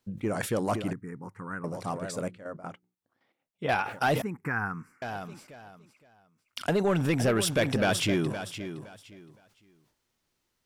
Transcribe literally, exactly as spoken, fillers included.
you know, I feel lucky to be able to write on the topics that I care about. Yeah, I yeah. think um, um, I think one of the things I, I respect about you